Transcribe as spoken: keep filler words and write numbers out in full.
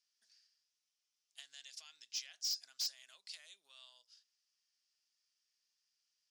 And then if I'm the Jets and I'm saying, okay, well,